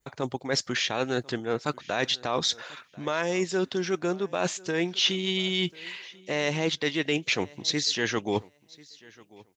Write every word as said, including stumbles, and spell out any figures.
que tá um pouco mais puxado, né? Terminando a faculdade e tal. Mas eu tô jogando bastante é, Red Dead Redemption. Não sei se você já jogou.